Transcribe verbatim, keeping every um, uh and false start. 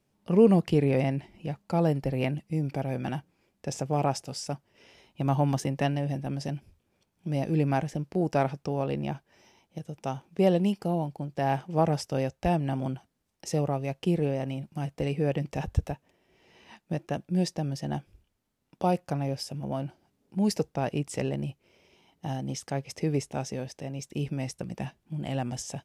runokirjojen ja kalenterien ympäröimänä tässä varastossa. Ja mä hommasin tänne yhden tämmöisen meidän ylimääräisen puutarhatuolin. Ja, ja tota, vielä niin kauan, kun tämä varasto ei ole täynnä mun seuraavia kirjoja, niin mä ajattelin hyödyntää tätä että myös tämmöisenä paikkana, jossa mä voin muistuttaa itselleni ää, niistä kaikista hyvistä asioista ja niistä ihmeistä, mitä mun elämässä